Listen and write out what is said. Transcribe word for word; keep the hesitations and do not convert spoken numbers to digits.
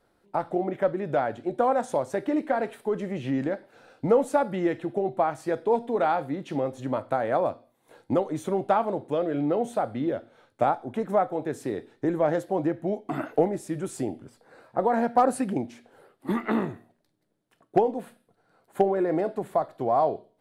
a comunicabilidade. Então, olha só, se aquele cara que ficou de vigília não sabia que o comparsa ia torturar a vítima antes de matar ela, não, isso não estava no plano, ele não sabia, tá? O que, que vai acontecer? Ele vai responder por homicídio simples. Agora, repara o seguinte, quando for um elemento factual,